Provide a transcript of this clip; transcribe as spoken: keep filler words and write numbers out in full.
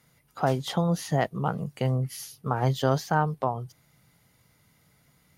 葵涌石文徑買左三磅